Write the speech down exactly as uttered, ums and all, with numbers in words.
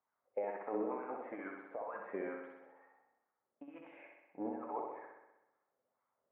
and it's aluminum tubes, solid tubes. Each note